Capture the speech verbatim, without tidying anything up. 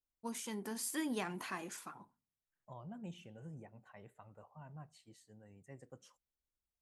我选的是阳台房。哦，那你选的是阳台房的话，那其实呢，你在这个